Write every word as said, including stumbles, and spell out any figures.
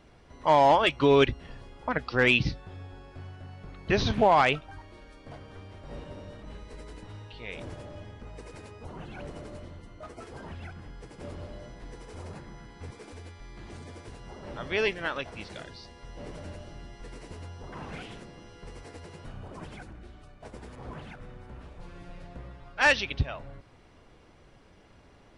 Oh, good. What a great. This is why. Okay. I really do not like these guys. As you can tell.